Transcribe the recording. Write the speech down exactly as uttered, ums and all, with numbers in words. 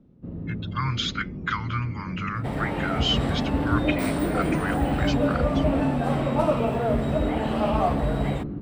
It owns the Golden Wonder, Pringles, Mister Porky, and Real Whispered.